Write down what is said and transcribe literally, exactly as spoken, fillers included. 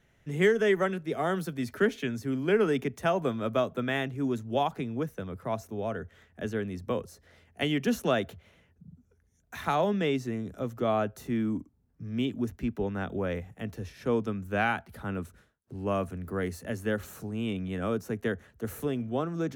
And here they run into the arms of these Christians who literally could tell them about the man who was walking with them across the water as they're in these boats. And you're just like, how amazing of God to meet with people in that way and to show them that kind of love and grace as they're fleeing. You know, it's like they're they're fleeing one religious